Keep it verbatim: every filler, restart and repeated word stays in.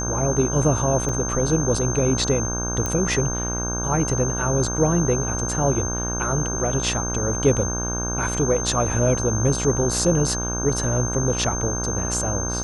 While the other half of the prison was engaged in devotion, I did an hour's grinding at Italian and read a chapter of Gibbon, after which I heard the miserable sinners return from the chapel to their cells.